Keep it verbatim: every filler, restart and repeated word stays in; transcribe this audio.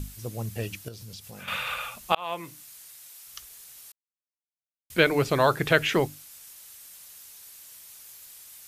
the one-page business plan? Um, been with an architectural